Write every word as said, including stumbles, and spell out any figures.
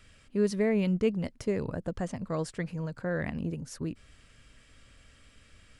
He was very indignant, too, at the peasant girls drinking liqueur and eating sweets.